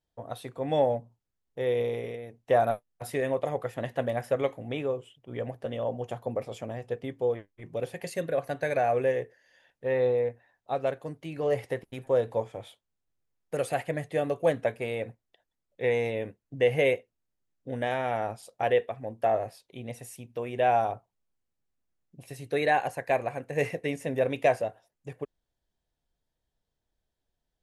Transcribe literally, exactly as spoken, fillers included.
así como eh, te ha sido en otras ocasiones también hacerlo conmigo. Tuvimos tenido muchas conversaciones de este tipo y, y por eso es que siempre es bastante agradable eh, hablar contigo de este tipo de cosas. Pero sabes que me estoy dando cuenta que eh, dejé unas arepas montadas y necesito ir a, necesito ir a, a sacarlas antes de, de incendiar mi casa.